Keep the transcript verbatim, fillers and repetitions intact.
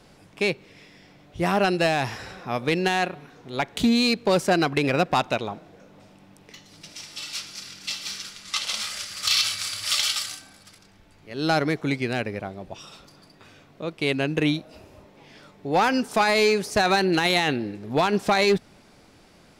Okay, யார் அந்த winner lucky person அப்படிங்கிறத பார்த்துடலாம். எல்லாருமே குலுக்கி தான் எடுக்கிறாங்கப்பா. ஓகே, நன்றி. One five seven nine one five